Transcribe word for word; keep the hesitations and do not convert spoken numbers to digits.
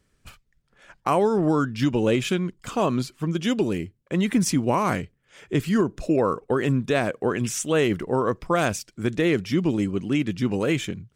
Our word jubilation comes from the Jubilee, and you can see why. If you were poor or in debt or enslaved or oppressed, the day of Jubilee would lead to jubilation.